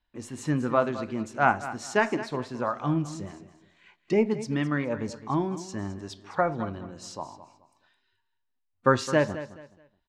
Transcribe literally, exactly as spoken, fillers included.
is the sins of others against us. The second source is our own sin. David's memory of his own sins is prevalent in this psalm. Verse seven,